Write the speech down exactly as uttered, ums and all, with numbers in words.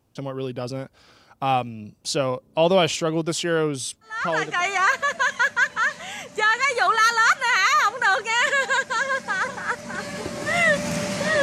and what really doesn't. Um, so although I struggled this year, it was probably the